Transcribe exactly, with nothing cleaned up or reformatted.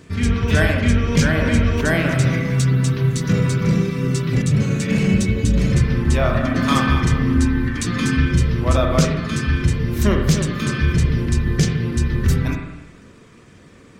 Drain, drain, drain. Yo, uh. What up, buddy?